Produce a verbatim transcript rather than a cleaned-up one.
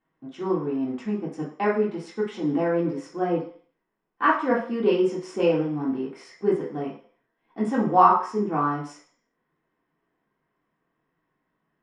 jewelry and trinkets of every description therein displayed. After a few days of sailing on the exquisite lake, and some walks and drives,